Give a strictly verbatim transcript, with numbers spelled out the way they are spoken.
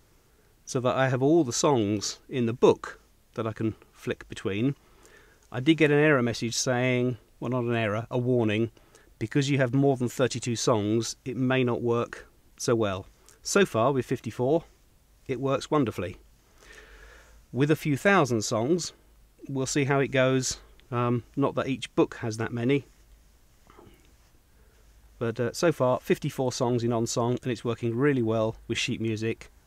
so that I have all the songs in the book that I can flick between. I did get an error message saying, well, not an error, a warning, because you have more than thirty-two songs, it may not work so well. So far with fifty-four, it works wonderfully. With a few thousand songs, we'll see how it goes. Um, not that each book has that many, but uh, so far fifty-four songs in OnSong, and it's working really well with sheet music